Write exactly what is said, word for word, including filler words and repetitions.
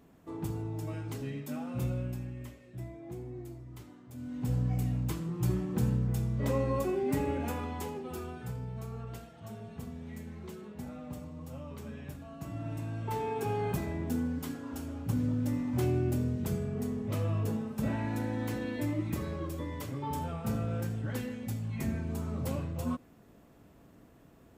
Wednesday night. Oh, you have not gotta take you out of it. Well, thank you for not drinking you up.